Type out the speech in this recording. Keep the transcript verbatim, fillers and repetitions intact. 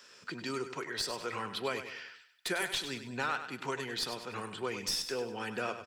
you can do to put yourself in harm's way, to actually not be putting yourself in harm's way and still wind up